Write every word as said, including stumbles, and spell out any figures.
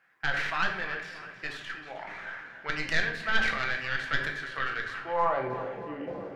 at five minutes is too long. When you get in Smash Run and you're expected to sort of explore and